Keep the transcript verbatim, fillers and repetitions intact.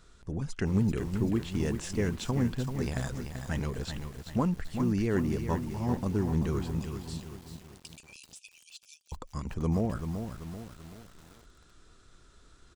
The western window through which he had stared so intently had, I noticed, one peculiarity above all other windows in these. Look onto the moor.